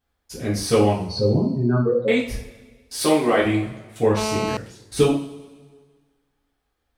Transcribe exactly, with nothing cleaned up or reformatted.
and so on and so on. And number eight, songwriting for singers. So